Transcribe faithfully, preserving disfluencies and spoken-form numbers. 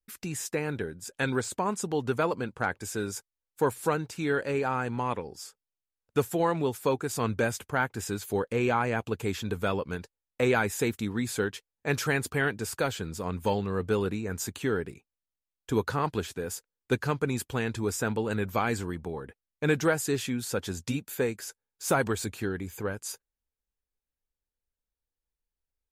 safety standards and responsible development practices for frontier A I models. The forum will focus on best practices for A I application development, A I safety research, and transparent discussions on vulnerability and security. To accomplish this, the companies plan to assemble an advisory board and address issues such as deepfakes, cybersecurity threats,